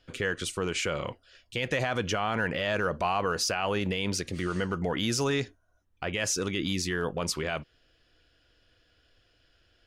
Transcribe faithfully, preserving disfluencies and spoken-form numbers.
characters for the show. Can't they have a John or an Ed or a Bob or a Sally, names that can be remembered more easily? I guess it'll get easier once we have